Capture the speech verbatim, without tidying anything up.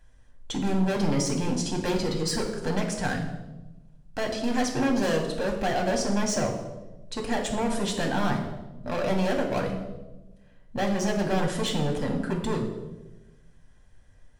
to be in readiness against he baited his hook the next time. But he has been observed both by others and myself to catch more fish than I, or any other body that has ever gone fishing with him, could do.